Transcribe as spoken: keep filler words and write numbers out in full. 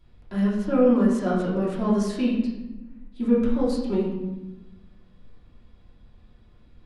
I have thrown myself at my father's feet. He repulsed me.